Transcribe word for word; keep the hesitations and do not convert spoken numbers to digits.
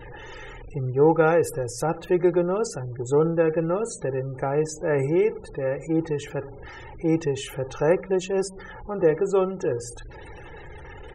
Im Yoga ist der sattvige Genuss ein gesunder Genuss, der den Geist erhebt, der ethisch, ethisch verträglich ist und der gesund ist.